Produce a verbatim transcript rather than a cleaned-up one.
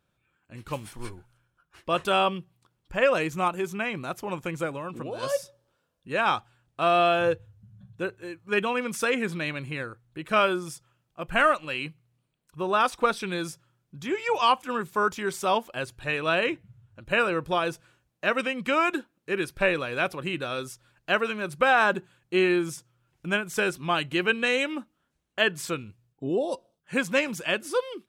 and come through. But um, Pele's not his name. That's one of the things I learned from what? this. Yeah. Uh, they don't even say his name in here because apparently the last question is, do you often refer to yourself as Pele? And Pele replies, everything good? It is Pele. That's what he does. Everything that's bad is, and then it says, my given name, Edson. What? His name's Edson?